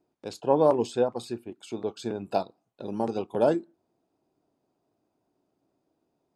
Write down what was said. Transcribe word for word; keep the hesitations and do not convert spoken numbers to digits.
Es troba a l'Oceà Pacífic sud-occidental: el Mar del Corall.